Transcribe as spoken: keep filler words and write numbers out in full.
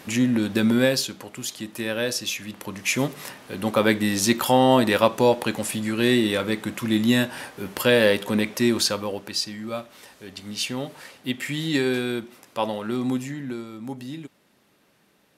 Jules d'M E S pour tout ce qui est T R S et suivi de production, donc avec des écrans et des rapports préconfigurés et avec tous les liens prêts à être connectés au serveur O P C U A d'Ignition. Et puis, euh, pardon, le module mobile.